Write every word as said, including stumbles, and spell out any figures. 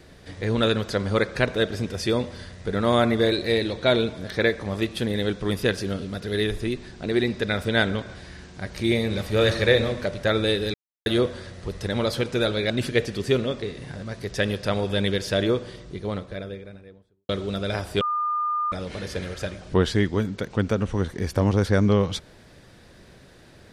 Es una de nuestras mejores cartas de presentación, pero no a nivel eh, local, de Jerez, como has dicho, ni a nivel provincial, sino, me atrevería a decir, a nivel internacional, ¿no? Aquí en la ciudad de Jerez, ¿no? Capital de, del Rayo, pues tenemos la suerte de albergar magnífica institución, ¿no? Que además que este año estamos de aniversario y que, bueno, que ahora desgranaremos algunas de las acciones para ese aniversario. Pues sí, cuéntanos, porque estamos deseando